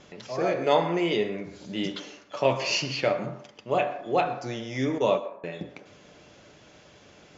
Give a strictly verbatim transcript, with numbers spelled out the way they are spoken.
So right. Normally in the coffee shop, what what do you order then?